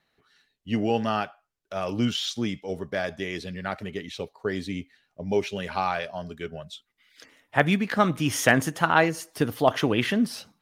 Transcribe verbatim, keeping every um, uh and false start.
you will not uh, lose sleep over bad days, and you're not going to get yourself crazy emotionally high on the good ones. Have you become desensitized to the fluctuations?